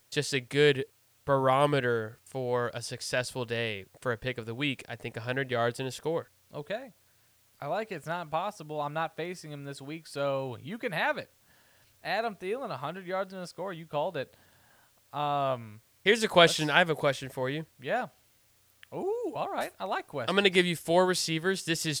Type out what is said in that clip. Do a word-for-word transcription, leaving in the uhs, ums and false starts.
just a good barometer for a successful day for a pick of the week. I think one hundred yards and a score. Okay. I like it. It's not impossible. I'm not facing him this week, so you can have it. Adam Thielen, one hundred yards and a score. You called it. Um, Here's a question. I have a question for you. Yeah. Ooh, all right. I like questions. I'm going to give you four receivers. This is